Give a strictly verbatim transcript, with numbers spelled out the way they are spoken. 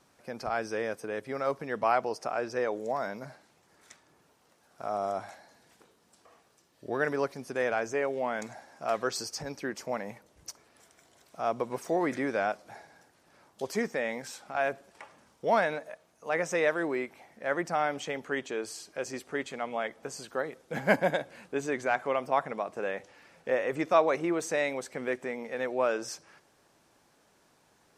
into Isaiah today. If you want to open your Bibles to Isaiah one, uh, we're going to be looking today at Isaiah one, uh, verses ten through twenty. Uh, but before we do that, well, two things. I, one, like I say every week, every time Shane preaches, as he's preaching, I'm like, this is great. This is exactly what I'm talking about today. If you thought what he was saying was convicting, and it was,